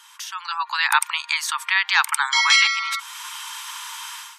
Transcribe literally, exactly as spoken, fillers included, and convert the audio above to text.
সংগ্রহ করে আপনি এই সফটওয়্যারটি আপনার মোবাইলে ইনস্টল